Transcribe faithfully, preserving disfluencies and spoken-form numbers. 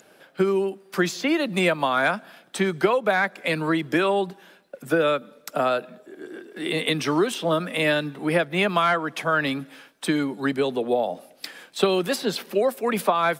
who preceded Nehemiah to go back and rebuild the uh, in, in Jerusalem, and we have Nehemiah returning to rebuild the wall. So this is four forty-five